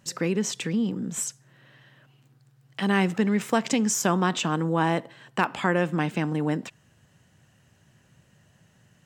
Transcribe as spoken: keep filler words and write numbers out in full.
greatest dreams. And I've been reflecting so much on what that part of my family went through.